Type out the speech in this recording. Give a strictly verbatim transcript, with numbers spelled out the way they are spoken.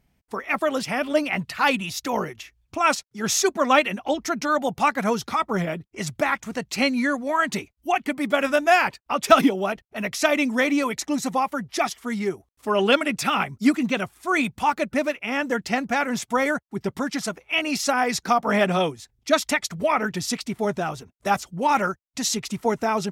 for effortless handling and tidy storage. Plus, your super light and ultra-durable pocket hose Copperhead is backed with a ten-year warranty. What could be better than that? I'll tell you what, an exciting radio-exclusive offer just for you. For a limited time, you can get a free pocket pivot and their ten-pattern sprayer with the purchase of any size Copperhead hose. Just text WATER to sixty-four thousand. That's WATER to sixty-four thousand